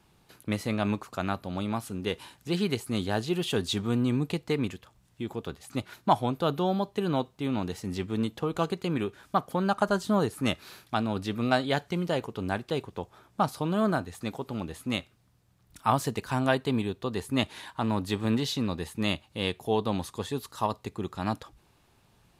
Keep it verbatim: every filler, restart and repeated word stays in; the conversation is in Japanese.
目線が向くかなと思いますんで、ぜひですね、矢印を自分に向けてみるということですね。まあ本当はどう思ってるのっていうのをですね、自分に問いかけてみる。まあこんな形のですね、あの自分がやってみたいこと、なりたいこと、まあそのようなですね、こともですね、合わせて考えてみるとですね、あの自分自身のですね、えー、行動も少しずつ変わってくるかなと